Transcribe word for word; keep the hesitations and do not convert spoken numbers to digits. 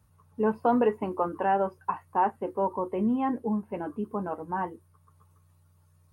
Los hombres encontrados hasta hace poco tenían un fenotipo normal.